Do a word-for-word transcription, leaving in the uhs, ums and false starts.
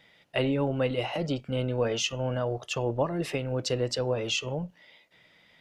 اليوم الأحد اثنين وعشرين أكتوبر ألفين وثلاثة وعشرين